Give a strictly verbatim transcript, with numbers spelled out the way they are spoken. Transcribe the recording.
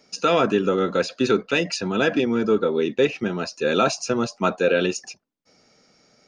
Tavadildoga kas pisut väiksema läbimõõduga või pehmemast ja elastsemast materjalist.